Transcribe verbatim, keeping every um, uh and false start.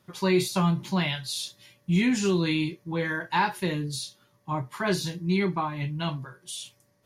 are placed on plants, usually where aphids are present nearby in numbers.